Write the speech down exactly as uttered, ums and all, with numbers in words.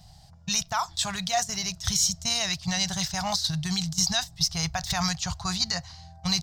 L'État, sur le gaz et l'électricité, avec une année de référence deux mille dix-neuf, puisqu'il n'y avait pas de fermeture Covid, on est